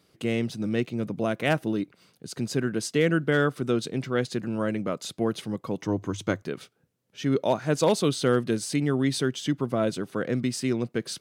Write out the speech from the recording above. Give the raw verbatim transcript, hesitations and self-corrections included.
Games and the Making of the Black Athlete is considered a standard bearer for those interested in writing about sports from a cultural perspective. She has also served as senior research supervisor for N B C Olympic